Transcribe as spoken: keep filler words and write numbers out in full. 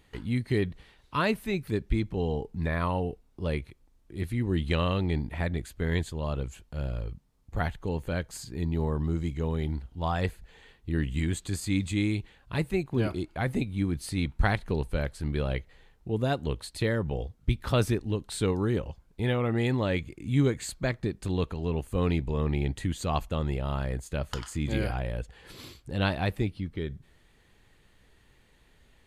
You could, I think that people now, like, if you were young and hadn't experienced a lot of uh, practical effects in your movie-going life, you're used to C G. I think we, yeah. I think you would see practical effects and be like, well, that looks terrible because it looks so real. You know what I mean? Like, you expect it to look a little phony blony and too soft on the eye and stuff like C G I yeah. is. And I, I think you could...